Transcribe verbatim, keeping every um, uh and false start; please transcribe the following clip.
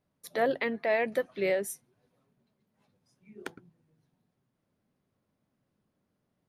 dull and tired the players.